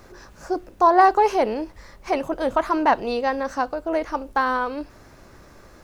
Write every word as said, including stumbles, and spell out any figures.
คือตอนแรกก็เห็นเห็นคนอื่นเขาทำแบบนี้กันนะคะก็ก็เลยทำตาม